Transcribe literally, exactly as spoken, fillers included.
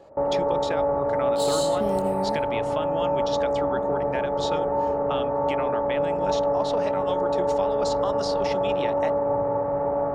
Two books out, working on a third one. It's going to be a fun one. We just got through recording that episode. Um, get on our mailing list. Also head on over to follow us on the social media at